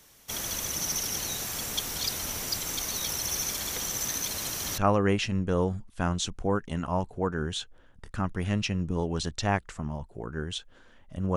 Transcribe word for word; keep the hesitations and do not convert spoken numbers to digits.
Toleration bill found support in all quarters. The comprehension bill was attacked from all quarters, and